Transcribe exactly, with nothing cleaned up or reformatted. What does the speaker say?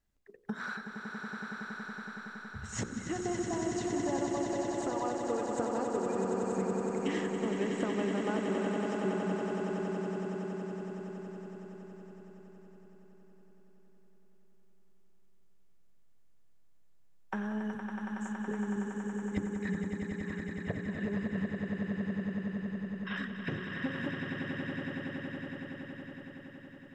Se é verdade, fizeram uma versão atores amadores, assim. Uma versão mais amadora dos filmes. Ah, sim.